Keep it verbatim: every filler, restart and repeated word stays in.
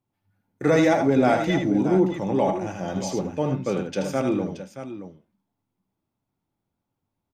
ระยะเวลาที่หูรูดของหลอดอาหารส่วนต้นเปิดจะสั้นลง